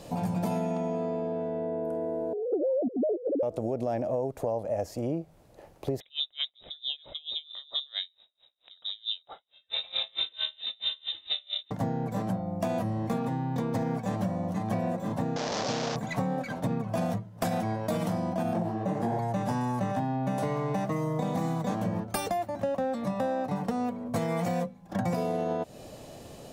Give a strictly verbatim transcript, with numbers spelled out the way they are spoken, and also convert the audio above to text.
About the Woodline O twelve S E, please.